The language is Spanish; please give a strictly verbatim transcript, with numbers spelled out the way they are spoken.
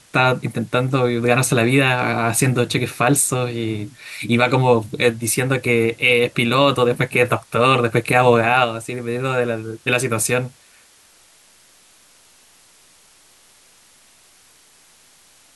está intentando ganarse la vida haciendo cheques falsos y, y va como eh, diciendo que es piloto, después que es doctor, después que es abogado, así dependiendo de la, de la situación.